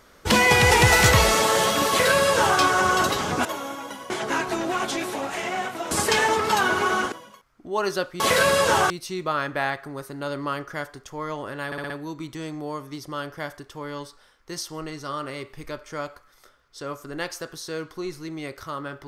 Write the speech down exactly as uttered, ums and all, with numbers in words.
What is up YouTube? I'm back with another Minecraft tutorial, and I, I will be doing more of these Minecraft tutorials. This one is on a pickup truck. So for the next episode, please leave me a comment below.